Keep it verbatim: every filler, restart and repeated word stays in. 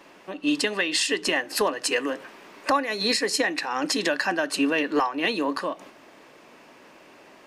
已经为事件做了结论。当年仪式现场，记者看到几位老年游客